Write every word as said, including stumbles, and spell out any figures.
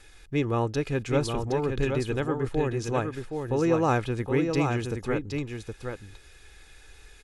Meanwhile, Dick had dressed Meanwhile, with more Dick rapidity than ever before in his life, fully alive to the great dangers that threatened.